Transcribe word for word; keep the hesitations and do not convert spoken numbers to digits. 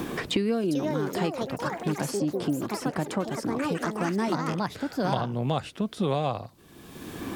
従業員のまあ解雇とかなんか資金の追加調達の計画はないって。まあ一つは、まあ、あのまあ一つは